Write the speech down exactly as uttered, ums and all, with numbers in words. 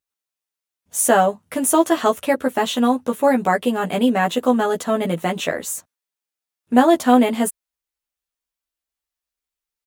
So, consult a healthcare professional before embarking on any magical melatonin adventures. Melatonin has